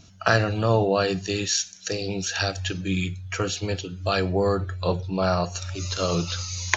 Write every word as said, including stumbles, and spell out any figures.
I don't know why these things have to be transmitted by word of mouth, he thought.